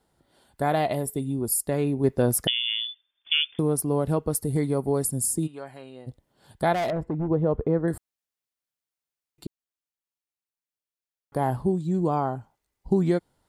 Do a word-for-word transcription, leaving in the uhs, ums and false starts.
God, I ask that you would stay with us. God, to us, Lord, help us to hear your voice and see your hand. God, I ask that you would help every God, who you are, who you're